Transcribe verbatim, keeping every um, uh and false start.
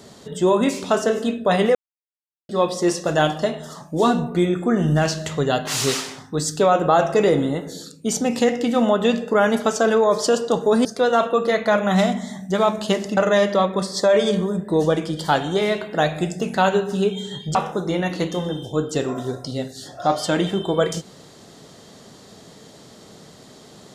जो भी फसल की पहले जो अवशेष पदार्थ है वह बिल्कुल नष्ट हो जाती है। उसके बाद बात करें में इसमें खेत की जो मौजूद पुरानी फसल है वो अवशेष तो हो ही। इसके बाद आपको क्या करना है, जब आप खेत की कर रहे हैं तो आपको सड़ी हुई गोबर की खाद, ये एक प्राकृतिक खाद होती है जो आपको देना खेतों में बहुत ज़रूरी होती है। तो आप सड़ी हुई गोबर की